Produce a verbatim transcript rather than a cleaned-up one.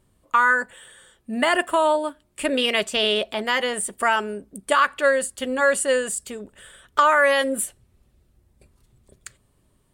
our medical community, and that is from doctors to nurses to R Ns,